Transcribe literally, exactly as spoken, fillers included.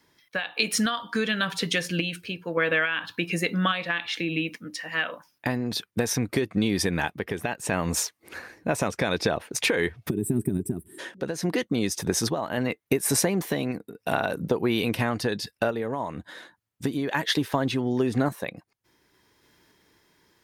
that it's not good enough to just leave people where they're at, because it might actually lead them to hell. And there's some good news in that, because that sounds that sounds kind of tough. It's true, but it sounds kind of tough. But there's some good news to this as well. And it, it's the same thing uh, that we encountered earlier on, that you actually find you will lose nothing.